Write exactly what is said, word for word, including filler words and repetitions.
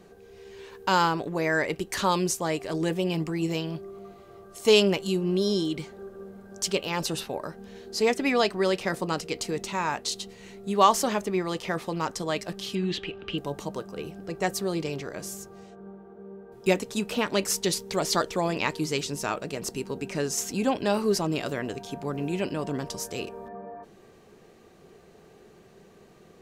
um, where it becomes like a living and breathing thing that you need to get answers for. So you have to be like really careful not to get too attached. You also have to be really careful not to like accuse pe people publicly. Like that's really dangerous. You have to, you can't like just th start throwing accusations out against people because you don't know who's on the other end of the keyboard and you don't know their mental state.